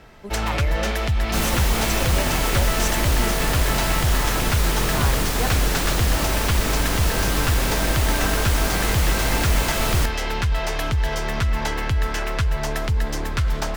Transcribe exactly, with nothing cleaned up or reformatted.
tired.